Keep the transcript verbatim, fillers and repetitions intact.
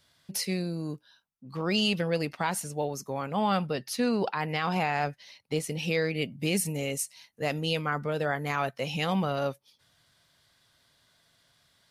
to grieve and really process what was going on. But two, I now have this inherited business that me and my brother are now at the helm of.